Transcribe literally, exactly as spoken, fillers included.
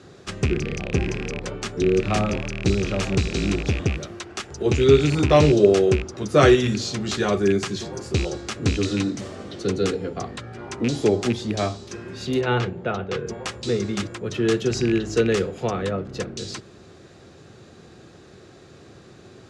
对，觉得他有点像是不入籍一样。我觉得就是当我不在意嘻不嘻哈这件事情的时候，你就是真正的 hip hop， 无所不嘻哈。嘻哈很大的魅力，我觉得就是真的有话要讲的时候。